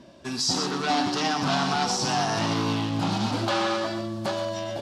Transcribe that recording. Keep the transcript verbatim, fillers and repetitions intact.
And sit right down by my side.